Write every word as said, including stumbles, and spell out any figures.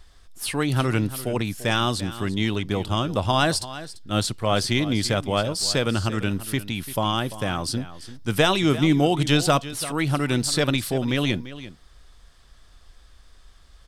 three hundred forty thousand dollars for a newly built home. The highest, no surprise here, New South Wales, seven hundred fifty-five thousand dollars. The value of new mortgages up three hundred seventy-four million dollars.